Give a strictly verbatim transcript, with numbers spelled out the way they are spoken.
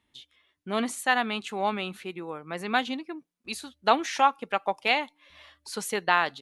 Não necessariamente o homem é inferior, mas imagino que isso dá um choque para qualquer sociedade.